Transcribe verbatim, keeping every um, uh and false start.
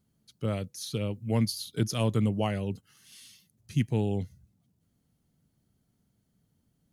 but uh, once it's out in the wild, people